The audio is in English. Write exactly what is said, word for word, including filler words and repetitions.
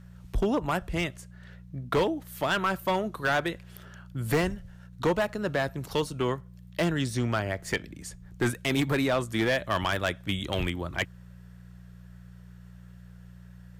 pull up my pants, go find my phone, grab it, then go back in the bathroom, close the door, and resume my activities. Does anybody else do that, or am I like the only one? I